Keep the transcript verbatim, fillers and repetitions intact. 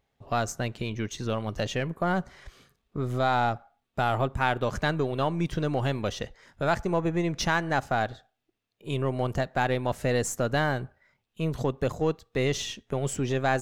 ها هستن که اینجور چیزها رو منتشر میکنن و به هر حال پرداختن به اونا میتونه مهم باشه و وقتی ما ببینیم چند نفر این رو منت... برای ما فرستادن، این خود به خود بهش به اون سوژه وزن